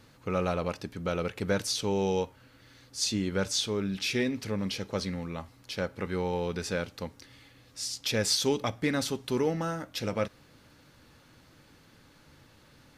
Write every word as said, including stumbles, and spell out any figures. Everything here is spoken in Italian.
Quella là è la parte più bella, perché verso... Sì, verso il centro non c'è quasi nulla, c'è proprio deserto. S- C'è so- appena sotto Roma c'è la parte...